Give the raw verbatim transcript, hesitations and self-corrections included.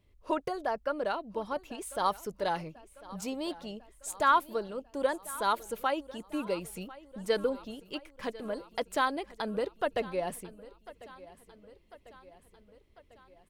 Hotel ਦਾ ਕਮਰਾ ਬਹੁਤ ਹੀ ਸਾਫ਼ ਸੁਥਰਾ ਹੈ, ਜਿਵੇਂ ਕੀ ਸਟਾਫ ਵੱਲੋਂ ਤੁਰੰਤ ਸਾਫ਼ ਸਫ਼ਾਈ ਕੀਤੀ ਗਈ ਸੀ ਜਦੋਂ ਕੀ ਇੱਕ ਖਟਮਲ ਅਚਾਨਕ ਅੰਦਰ ਭਟਕ ਗਿਆ ਸੀ।